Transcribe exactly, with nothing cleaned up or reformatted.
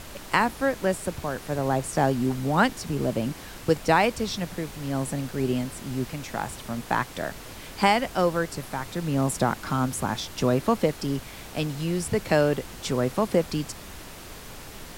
effortless support for the lifestyle you want to be living with dietitian-approved meals and ingredients you can trust from Factor. Head over to factormeals.com slash joyful50 and use the code joyful fifty